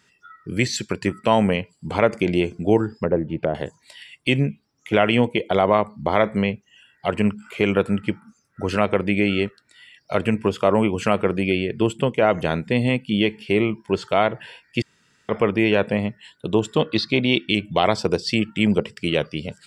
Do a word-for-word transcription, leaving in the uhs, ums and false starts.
विश्व प्रतियोगिताओं में भारत के लिए गोल्ड मेडल जीता है। इन खिलाड़ियों के अलावा भारत में अर्जुन खेल रत्न की घोषणा कर दी गई है, अर्जुन पुरस्कारों की घोषणा कर दी गई है। दोस्तों, क्या आप जानते हैं कि ये खेल पुरस्कार किस आधार पर दिए जाते हैं? तो दोस्तों, इसके लिए एक बारह सदस्यीय टीम गठित की जाती है।